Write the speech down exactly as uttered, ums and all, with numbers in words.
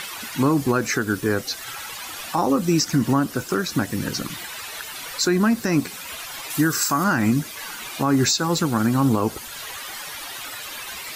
low blood sugar dips, all of these can blunt the thirst mechanism. So you might think you're fine while your cells are running on low.